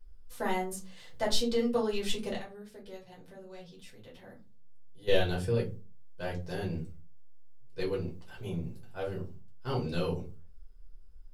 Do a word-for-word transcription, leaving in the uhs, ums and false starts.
friends that she didn't believe she could ever forgive him for the way he treated her. Yeah, and I feel like back then they wouldn't. I mean, I don't, I don't know